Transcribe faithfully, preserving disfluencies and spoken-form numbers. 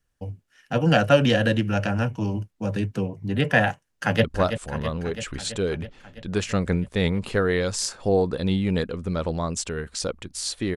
Aku nggak tahu dia ada di belakang aku waktu itu. Jadi kayak kaget, The kaget, platform kaget, on kaget, which we kaget, stood. kaget, kaget. Did the shrunken thing carry us, hold any unit of the metal monster except its sphere?